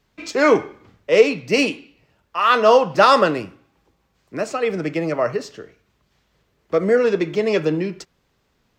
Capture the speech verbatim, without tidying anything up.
two A D, Anno Domini. And that's not even the beginning of our history, but merely the beginning of the New Testament.